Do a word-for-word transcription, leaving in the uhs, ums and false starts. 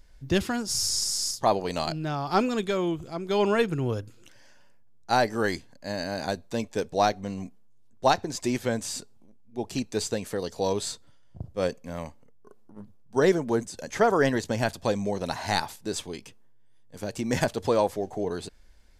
Difference? Probably not. No, I'm going to go, I'm going Ravenwood. I agree. And I think that Blackman, Blackman's defense will keep this thing fairly close. But, you know, Ravenwood's, Trevor Andrews may have to play more than a half this week. In fact, he may have to play all four quarters.